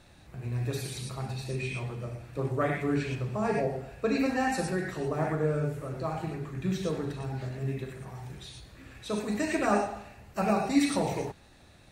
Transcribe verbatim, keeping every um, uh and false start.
I mean, I guess there's some contestation over the, the right version of the Bible, but even that's a very collaborative uh, document produced over time by many different authors. So if we think about, about these cultural